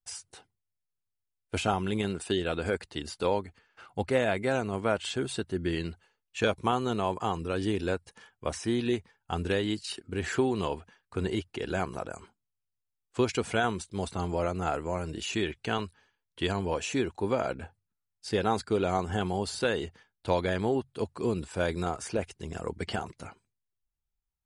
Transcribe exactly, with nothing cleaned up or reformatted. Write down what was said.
Församlingen firade högtidsdag och ägaren av värdshuset i byn, köpmannen av andra gillet, Vasilij Andrejitj Brezjunov, kunde icke lämna den. Först och främst måste han vara närvarande i kyrkan, ty han var kyrkovärd. Sedan skulle han hemma hos sig taga emot och undfägna släktingar och bekanta.